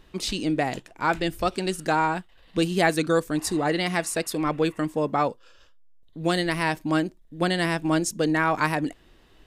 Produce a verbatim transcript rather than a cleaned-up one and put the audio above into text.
I'm cheating back. I've been fucking this guy, but he has a girlfriend too. I didn't have sex with my boyfriend for about one and a half month, one and a half months, but now I have an